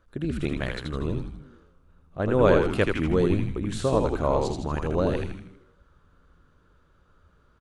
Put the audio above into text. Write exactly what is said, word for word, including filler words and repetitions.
Good evening, Maximilian. I know I have kept you waiting, but you saw the cause of my delay.